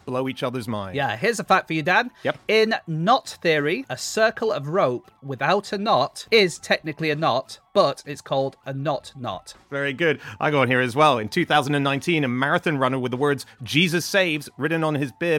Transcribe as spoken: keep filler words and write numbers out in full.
blow each other's mind. Yeah, here's a fact for you, Dan. Yep. In knot theory, a circle of rope without a knot is technically a knot, but it's called a knot knot. Very good. I got on here as well. In two thousand nineteen, a marathon runner with the words, Jesus saves, written on his bib,